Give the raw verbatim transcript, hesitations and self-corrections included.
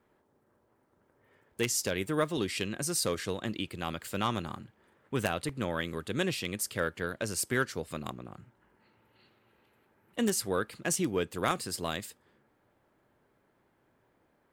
They study the revolution as a social and economic phenomenon, without ignoring or diminishing its character as a spiritual phenomenon. In this work, as he would throughout his life,